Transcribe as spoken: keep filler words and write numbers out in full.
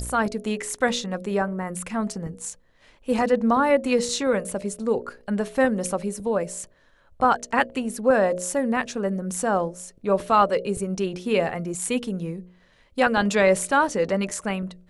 sight of the expression of the young man's countenance. He had admired the assurance of his look and the firmness of his voice, but at these words, so natural in themselves, "Your father is indeed here and is seeking you," young Andrea started and exclaimed,